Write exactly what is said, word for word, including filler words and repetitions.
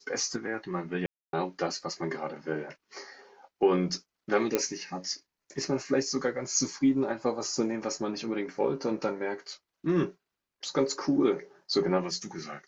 Beste wird. Man will ja genau das, was man gerade will. Und wenn man das nicht hat, ist man vielleicht sogar ganz zufrieden, einfach was zu nehmen, was man nicht unbedingt wollte und dann merkt, hm, ist ganz cool. So genau, was du gesagt